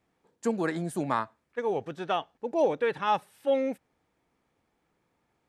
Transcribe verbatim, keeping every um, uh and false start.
中国的因素吗？这个我不知道，不过我对他封